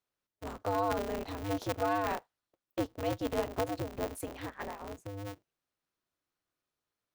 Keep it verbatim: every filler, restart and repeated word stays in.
แล้วก็เลยทำให้คิดว่า อีกไม่กี่เดือนก็จะถึงเดือนสิงหาแล้ว ซึ่ง